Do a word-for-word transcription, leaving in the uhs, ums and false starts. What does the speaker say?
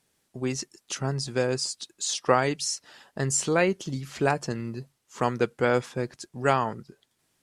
with transverse stripes and slightly flattened from the perfect round.